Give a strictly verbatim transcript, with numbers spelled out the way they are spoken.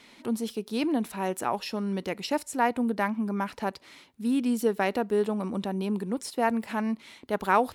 und sich gegebenenfalls auch schon mit der Geschäftsleitung Gedanken gemacht hat, wie diese Weiterbildung im Unternehmen genutzt werden kann, der braucht